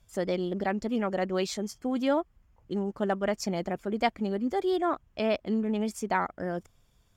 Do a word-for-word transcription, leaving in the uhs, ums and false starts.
del Gran Torino Graduation Studio in collaborazione tra il Politecnico di Torino e l'Università eh,